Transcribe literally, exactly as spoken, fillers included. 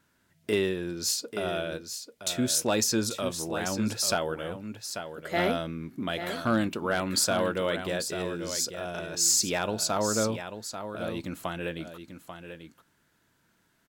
is, is uh, two slices two of slices round of sourdough. Round sourdough. Okay. Um, my okay. current round sourdough I get sourdough is, I get uh, is Seattle sourdough. Uh, Seattle sourdough. Uh, you can find it any. Uh, you can find it any.